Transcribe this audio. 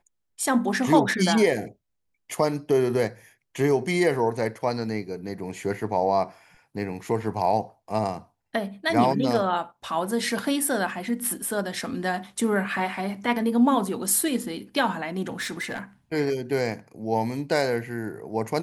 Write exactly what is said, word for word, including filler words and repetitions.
像博士只有毕后似的。业穿，对对对，只有毕业时候才穿的那个那种学士袍啊，那种硕士袍啊。哎，那你们那然后呢，个袍子是黑色的还是紫色的什么的？就是还还戴个那个帽子，有个穗穗掉下来那种，是不是？对对对，我们戴的是我穿